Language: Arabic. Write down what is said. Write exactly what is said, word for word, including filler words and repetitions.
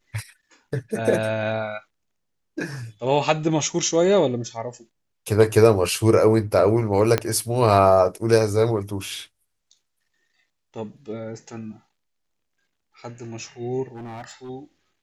آه. طب هو حد مشهور شوية ولا مش هعرفه؟ كده كده مشهور قوي، انت اول ما اقول لك اسمه هتقول يا زي ما قلتوش. طب آه، استنى. حد مشهور وانا عارفه.